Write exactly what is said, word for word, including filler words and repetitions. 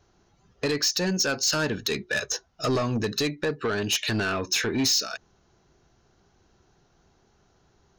It extends outside of Digbeth, along the Digbeth Branch Canal through Eastside.